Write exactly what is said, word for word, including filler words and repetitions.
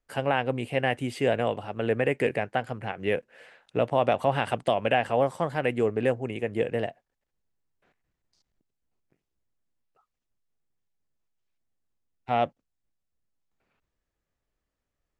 ข้างล่างก็มีแค่หน้าที่เชื่อนึกออกปะครับมันเลยไม่ได้เกิดการตั้งคำถามเยอะแล้วพอแบบเขาหาคำตอบไม่ได้เขาก็ค่อนข้างจะโยนไปเรื่องพวกนี้กันเยอะได้แหละครับ